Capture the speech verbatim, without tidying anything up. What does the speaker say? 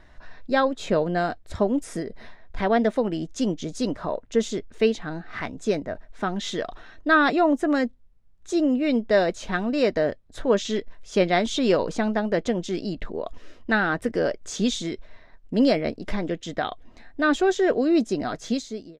要求呢从此台湾的凤梨禁止进口，这是非常罕见的方式哦。那用这么禁运的强烈的措施，显然是有相当的政治意图哦。那这个其实明眼人一看就知道。那说是无预警哦，其实也